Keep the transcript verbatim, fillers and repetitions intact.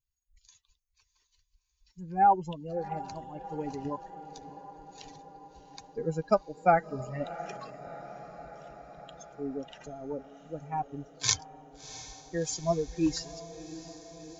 The valves, on the other hand, I don't like the way they look. There was a couple factors that what, uh, what, what happened. Here's some other pieces.